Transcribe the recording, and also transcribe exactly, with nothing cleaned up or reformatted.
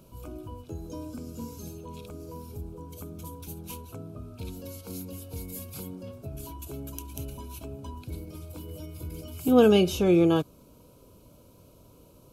You want to make sure you're not